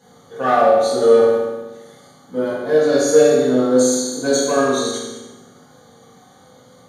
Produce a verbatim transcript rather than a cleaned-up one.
proud. So, but as I said, you know, this this firm is